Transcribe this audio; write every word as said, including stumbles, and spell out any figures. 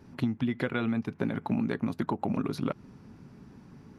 que implica realmente tener como un diagnóstico como lo es la